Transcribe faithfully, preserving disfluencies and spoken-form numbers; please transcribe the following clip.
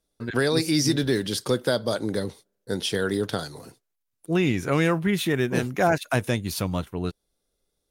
Really easy to do. Just click that button, go and share to your timeline. Please. I mean, I appreciate it. And gosh, I thank you so much for listening.